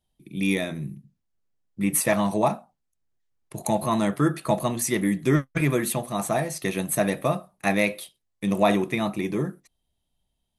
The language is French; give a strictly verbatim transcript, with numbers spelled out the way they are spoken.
les, euh, les différents rois pour comprendre un peu, puis comprendre aussi qu'il y avait eu deux révolutions françaises que je ne savais pas, avec une royauté entre les deux.